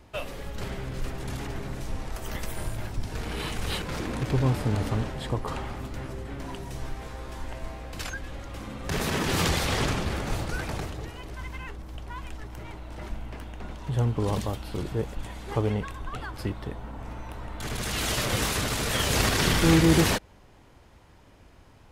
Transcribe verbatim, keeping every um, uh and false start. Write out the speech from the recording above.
オートバースのさん近くか。ジャンプはバツで壁についているいる